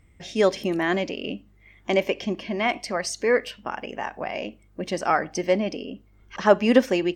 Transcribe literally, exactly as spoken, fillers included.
healed humanity. And if it can connect to our spiritual body that way, which is our divinity, how beautifully we